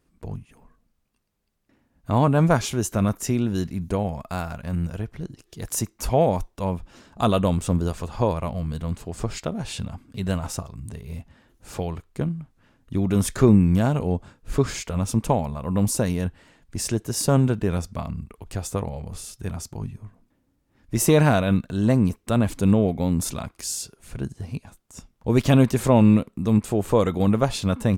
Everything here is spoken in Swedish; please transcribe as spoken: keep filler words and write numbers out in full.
bojor. Ja, den vers vi stannar till vid idag är en replik, ett citat av alla de som vi har fått höra om i de två första verserna i denna psalm. Det är folken, jordens kungar och furstarna som talar, och de säger: vi sliter sönder deras band och kastar av oss deras bojor. Vi ser här en längtan efter någon slags frihet. Och vi kan utifrån de två föregående verserna tänka